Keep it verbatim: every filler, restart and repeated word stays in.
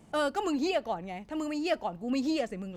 เออก็มึงเหี้ยก่อนไงถ้ามึงไม่เหี้ยก่อนกูไม่เหี้ยสิมึง